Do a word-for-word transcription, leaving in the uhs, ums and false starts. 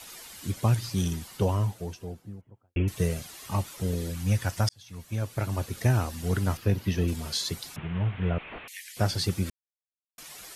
υπάρχει το άγχος το οποίο προκαλείται από μια κατάσταση η οποία πραγματικά μπορεί να φέρει τη ζωή μας σε κίνδυνο, δηλαδή μια κατάσταση επιβίωσης.